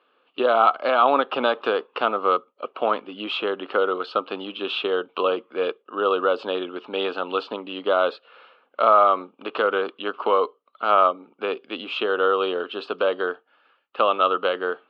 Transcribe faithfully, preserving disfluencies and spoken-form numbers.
Yeah, I want to connect to kind of a, a point that you shared, Dakota, with something you just shared, Blake, that really resonated with me as I'm listening to you guys. Um, Dakota, your quote um, that, that you shared earlier, just a beggar tell another beggar